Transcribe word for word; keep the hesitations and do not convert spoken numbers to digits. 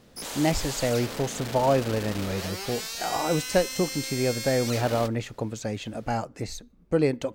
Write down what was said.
necessary for survival in any way though. For, I was t- talking to you the other day when we had our initial conversation about this brilliant documentary